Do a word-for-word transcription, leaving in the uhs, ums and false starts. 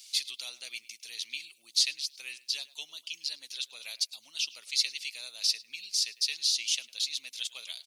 total de vint-i-tres mil vuit-cents tretze coma quinze metres quadrats amb una superfície edificada de set mil set-cents seixanta-sis metres quadrats.